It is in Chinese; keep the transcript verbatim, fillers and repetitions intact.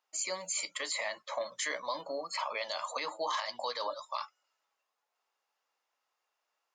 兴起之前统治蒙古草原的回鹘汗国的文化。